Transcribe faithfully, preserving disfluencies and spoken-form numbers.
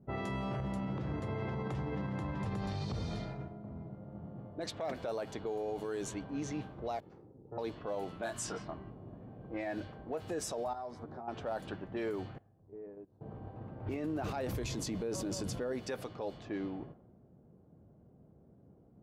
Next product I'd like to go over is the EasyFlex PolyPro vent system. And what this allows the contractor to do is, in the high efficiency business, it's very difficult to